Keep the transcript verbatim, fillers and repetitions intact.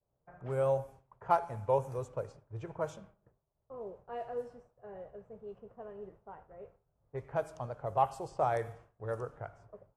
will cut in both of those places. Did you have a question? Oh, I, I was just, uh, I was thinking it can cut on either side, right? It cuts on the carboxyl side wherever it cuts. Okay.